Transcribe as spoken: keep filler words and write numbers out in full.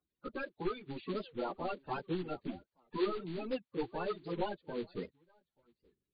તથા કોઈ વિશેષ વ્યાપાર ખાતું નથી. તેઓ નિયમિત પ્રોફાઇલ જેવા જ હોય છે.